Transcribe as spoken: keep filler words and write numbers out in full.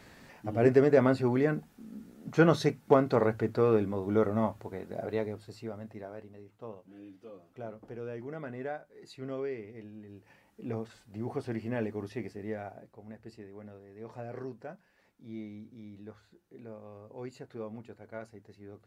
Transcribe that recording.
Aparentemente Amancio Julián, yo no sé cuánto respetó del modulor o no, porque habría que obsesivamente ir a ver y medir todo. Medir todo. Claro, pero de alguna manera, si uno ve el, el, los dibujos originales de Corbusier, que sería como una especie de, bueno, de, de hoja de ruta, y, y los, los hoy se ha estudiado mucho esta casa y te ha sido